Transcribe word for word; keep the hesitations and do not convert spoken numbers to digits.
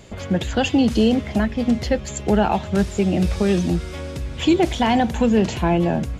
Mit frischen Ideen, knackigen Tipps oder auch würzigen Impulsen. Viele kleine Puzzleteile